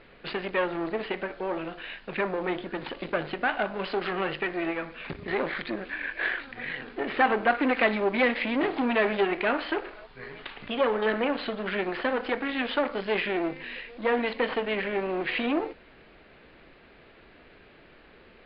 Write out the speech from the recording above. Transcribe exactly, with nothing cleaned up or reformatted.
Se ti perdono un sei per oh là là, on fait un moment qui pense, il pensait pas à moi ce journaliste perdu les gars. J'ai foutu. Ça va d'après une caillou bien fine, comme une aiguille de calce. Il y a une main au du jungle. Ça va, il y a plusieurs sortes de jungle. Il y a une espèce de jungle fin.